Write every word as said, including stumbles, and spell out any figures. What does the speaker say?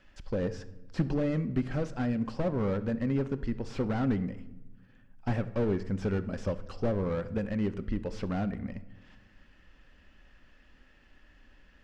place, to blame because I am cleverer than any of the people surrounding me. I have always considered myself cleverer than any of the people surrounding me.